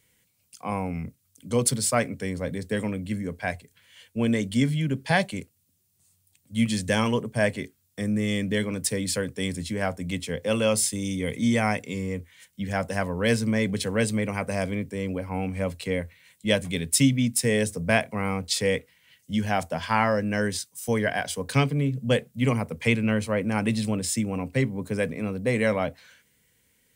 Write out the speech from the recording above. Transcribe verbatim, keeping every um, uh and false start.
um, go to the site and things like this, they're going to give you a packet. When they give you the packet, you just download the packet, and then they're going to tell you certain things that you have to get your L L C, your E I N. You have to have a resume, but your resume don't have to have anything with home health care. You have to get a T B test, a background check. You have to hire a nurse for your actual company, but you don't have to pay the nurse right now. They just want to see one on paper because at the end of the day, they're like,